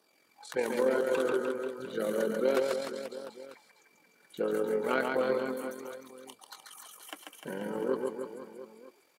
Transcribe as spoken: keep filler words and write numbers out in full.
Sam Bradford, Jared Best, Jeremy Macklin, and